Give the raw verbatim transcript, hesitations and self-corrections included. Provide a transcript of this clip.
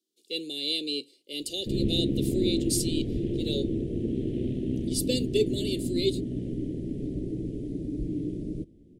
in Miami, and talking about the free agency, you know, you spend big money in free agent.